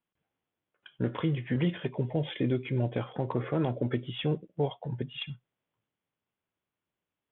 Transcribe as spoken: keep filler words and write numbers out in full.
Le prix du public récompense les documentaires francophones en compétition ou hors compétition.